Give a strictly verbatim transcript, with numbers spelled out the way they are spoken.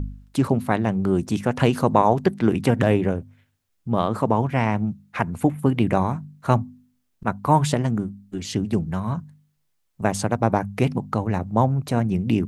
chứ không phải là người chỉ có thấy kho báu tích lũy cho đầy rồi mở kho báu ra hạnh phúc với điều đó. Không, mà con sẽ là người, người sử dụng nó. Và sau đó ba ba kết một câu là mong cho những điều